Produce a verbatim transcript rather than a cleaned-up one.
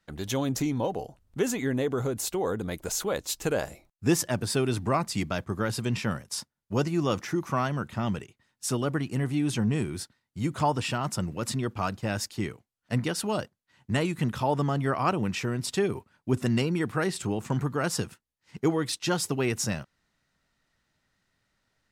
To join T-Mobile, visit your neighborhood store to make the switch today. This episode is brought to you by Progressive Insurance. Whether you love true crime or comedy, celebrity interviews or news, you call the shots on what's in your podcast queue. And guess what? Now you can call them on your auto insurance too with the Name Your Price tool from Progressive. It works just the way it sounds.